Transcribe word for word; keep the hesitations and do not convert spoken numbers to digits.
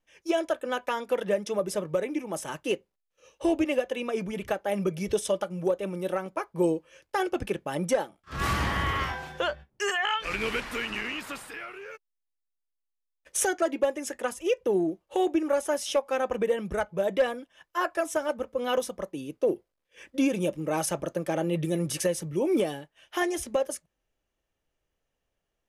yang terkena kanker dan cuma bisa berbaring di rumah sakit. Hobin yang gak terima ibunya dikatain begitu sontak membuatnya menyerang Pak Go tanpa pikir panjang. Setelah dibanting sekeras itu, Hobin merasa syok karena perbedaan berat badan akan sangat berpengaruh seperti itu. Dirinya pun merasa pertengkarannya dengan Jixai sebelumnya hanya sebatas